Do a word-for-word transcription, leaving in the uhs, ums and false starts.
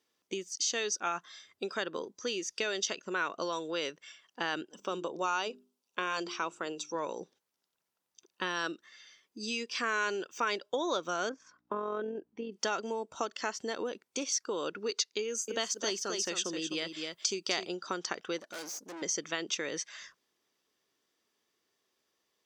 These shows are incredible. Please go and check them out along with um, Fun But Why and How Friends Roll. Um, you can find all of us on the Darkmoor Podcast Network Discord, which is the, best, the best place, place on, social, on social media, media to get to in contact with us, the misadventurers.